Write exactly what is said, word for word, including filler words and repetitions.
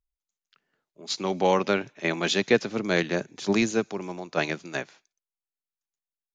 Um snowboarder em uma jaqueta vermelha desliza por uma montanha de neve.